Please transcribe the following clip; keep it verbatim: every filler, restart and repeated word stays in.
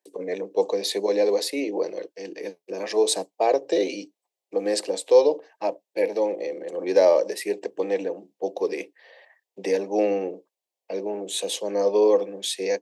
ponerle un poco de cebolla, algo así, y bueno, el, el, el arroz aparte y lo mezclas todo. Ah, perdón, eh, me olvidaba decirte ponerle un poco de, de algún, algún sazonador, no sé,